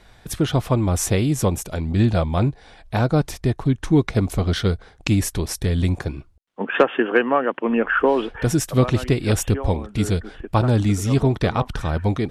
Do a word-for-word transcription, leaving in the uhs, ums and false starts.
Erzbischof von Marseille, sonst ein milder Mann, ärgert der kulturkämpferische Gestus der Linken. Das ist wirklich der erste Punkt, diese Banalisierung der Abtreibung in